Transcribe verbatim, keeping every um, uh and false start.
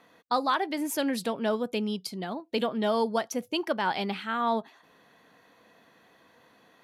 A lot of business owners don't know what they need to know. They don't know what to think about and how